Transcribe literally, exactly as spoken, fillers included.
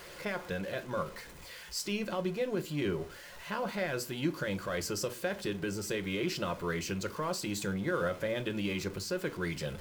captain at Merck. Steve, I'll begin with you. How has the Ukraine crisis affected business aviation operations across Eastern Europe and in the Asia-Pacific region?